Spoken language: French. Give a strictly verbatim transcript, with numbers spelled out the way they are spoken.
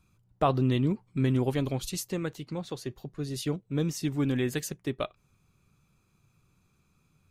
Pardonnez-nous, mais nous reviendrons systématiquement sur ces propositions même si vous ne les acceptez pas.